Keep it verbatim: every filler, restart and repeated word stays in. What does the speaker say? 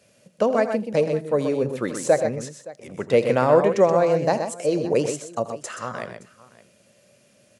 Though I can paint it for you in three seconds, it would take an hour to dry, and that's a waste of time.